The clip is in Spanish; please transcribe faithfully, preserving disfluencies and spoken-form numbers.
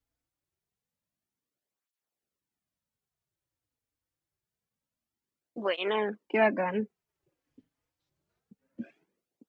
Buena, qué bacán.